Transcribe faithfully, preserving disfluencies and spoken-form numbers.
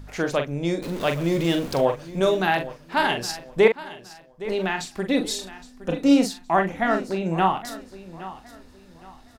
like New, like Nudient or Nomad has. They're mass-produced, but these are inherently not.